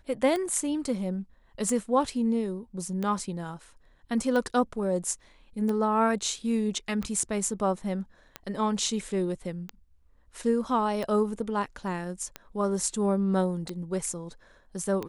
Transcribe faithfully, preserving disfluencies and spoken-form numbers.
It then seemed to him as if what he knew was not enough, and he looked upwards in the large, huge, empty space above him, and on she flew with him. Flew high over the black clouds, while the storm moaned and whistled, as though it